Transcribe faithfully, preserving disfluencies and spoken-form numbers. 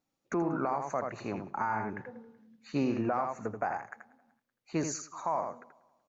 to laugh at him, and he laughed back. His heart